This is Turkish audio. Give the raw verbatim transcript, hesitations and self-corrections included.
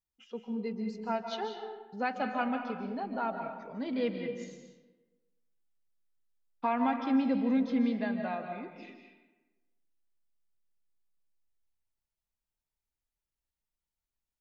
sokumu dediğimiz parça zaten parmak kemiğinden daha büyük. Onu eleyebiliriz. Parmak kemiği de burun kemiğinden daha büyük.